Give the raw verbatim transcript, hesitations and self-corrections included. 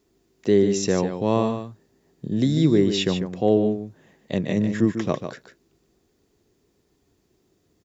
Tay Seow Huah Lee Wei Song Paul and Andrew Clarke